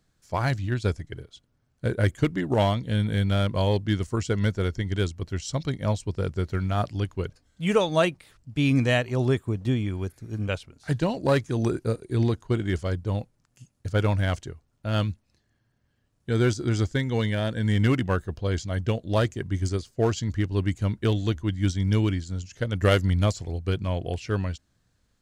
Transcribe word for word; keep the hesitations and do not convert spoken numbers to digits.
five years, I think it is. I, I could be wrong, and, and uh, I'll be the first to admit that I think it is, but there's something else with that, that they're not liquid. You don't like being that illiquid, do you, with investments? I don't like Ill, uh, illiquidity if I don't if I don't have to. Um, you know, there's there's a thing going on in the annuity marketplace, and I don't like it because it's forcing people to become illiquid using annuities, and it's kind of driving me nuts a little bit, and I'll, I'll share my